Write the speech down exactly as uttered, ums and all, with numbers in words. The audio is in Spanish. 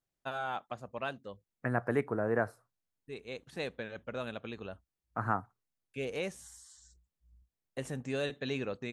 pasa por alto. En la película, dirás. Sí, eh, sí, pero, perdón, en la película. Ajá. Que es el sentido del peligro. Tiene